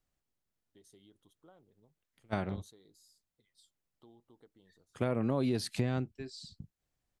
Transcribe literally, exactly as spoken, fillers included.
de seguir tus planes, ¿no? Claro, Entonces, eso. ¿Tú, tú qué piensas? claro, no, y es que antes.